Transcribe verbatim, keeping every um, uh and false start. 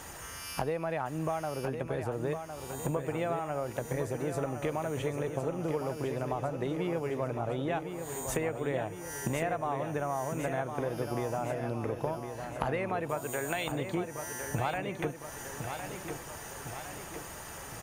அதே மாதிரி அன்பானவர்கள்ட்ட பேசுறது, ரொம்ப பிரியமானவர்கள்ட்ட பேசுறது, சில முக்கியமான விஷயங்களை பகிர்ந்து கொள்ளக்கூடிய தினமாக, தெய்வீக வழிபாடு நிறைய செய்யக்கூடிய நேரமாகவும் தினமாகவும் இந்த நேரத்தில் இருக்கக்கூடியதாக இருந்துருக்கும். அதே மாதிரி பார்த்துட்டோம்னா இன்னைக்கு பரணி